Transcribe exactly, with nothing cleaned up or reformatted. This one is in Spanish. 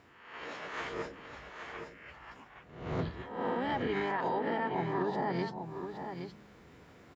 Una primera ópera conclusa de